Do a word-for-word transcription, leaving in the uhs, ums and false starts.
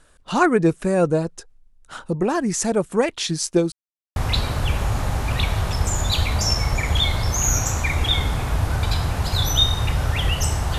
Horrid affair that. A bloody set of wretches, those.